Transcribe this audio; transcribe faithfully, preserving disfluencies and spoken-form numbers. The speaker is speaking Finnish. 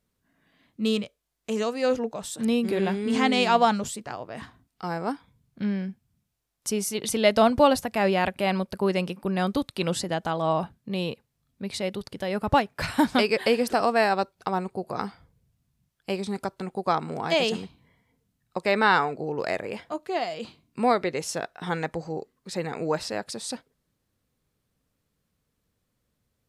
niin ei se ovi olisi lukossa. Niin kyllä. Mm. Niin hän ei avannut sitä ovea. Aivan. Mm. Siis silleen ton puolesta käy järkeen, mutta kuitenkin kun ne on tutkinut sitä taloa, niin miksei tutkita joka paikkaa? Eikö, eikö sitä ovea av- avannut kukaan? Eikö sinne kattonut kukaan muu aikaisemmin? Ei. Okei, mä oon kuullut eriä. Okei. Morbidissahan ne puhuu siinä uudessa jaksossa.